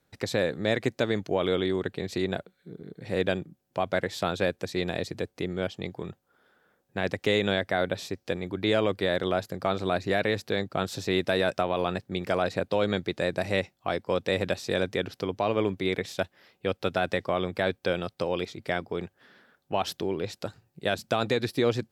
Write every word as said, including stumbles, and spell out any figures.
Ehkä se merkittävin puoli oli juurikin siinä heidän paperissaan se, että siinä esitettiin myös niin kuin näitä keinoja käydä sitten niin kuin dialogia erilaisten kansalaisjärjestöjen kanssa siitä ja tavallaan, että minkälaisia toimenpiteitä he aikoo tehdä siellä tiedustelupalvelun piirissä, jotta tämä tekoälyn käyttöönotto olisi ikään kuin vastuullista. Ja tämä on tietysti